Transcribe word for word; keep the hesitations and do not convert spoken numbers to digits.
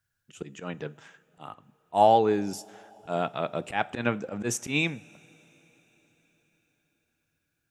actually joined him. Um, All is uh, a, a captain of, of this team.